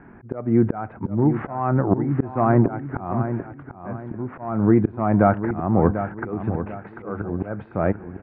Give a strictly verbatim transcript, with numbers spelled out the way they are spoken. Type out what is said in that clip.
w w w dot mufon redesign dot com. That's mufon redesign dot com, or go to the Kickstarter website.